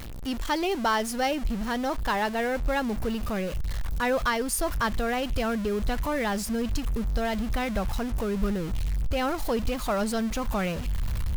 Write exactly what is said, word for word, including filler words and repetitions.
ইফালে, বাজৱাই ভিভানক কাৰাগাৰৰ পৰা মুকলি কৰে আৰু আয়ুষক আঁতৰাই তেওঁৰ দেউতাকৰ ৰাজনৈতিক উত্তৰাধিকাৰ দখল কৰিবলৈ তেওঁৰ সৈতে ষড়যন্ত্ৰ কৰে।